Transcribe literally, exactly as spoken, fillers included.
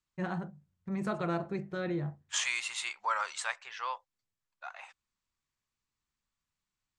Ya, me hizo acordar tu historia. Sí, sí, sí. Bueno, y sabes que yo